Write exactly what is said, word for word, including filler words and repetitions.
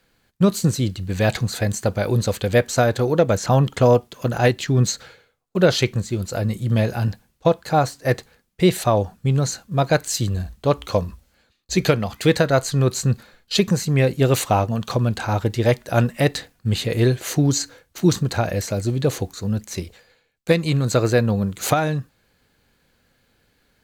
Nutzen Sie die Bewertungsfenster bei uns auf der Webseite oder bei Soundcloud und iTunes oder schicken Sie uns eine E-Mail an podcast at p v dash magazine punkt com. Sie können auch Twitter dazu nutzen. Schicken Sie mir Ihre Fragen und Kommentare direkt an at michael fuß, Fuß mit H S, also wieder Fuchs ohne C. Wenn Ihnen unsere Sendungen gefallen,